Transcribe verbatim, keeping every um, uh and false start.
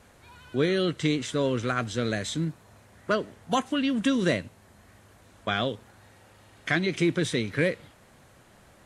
We'll teach those lads a lesson. Well, what will you do then? Well, can you keep a secret?